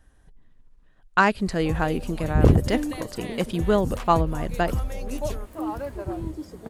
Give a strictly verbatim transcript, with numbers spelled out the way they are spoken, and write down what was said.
I can tell you how you can get out of the difficulty, if you will but follow my advice.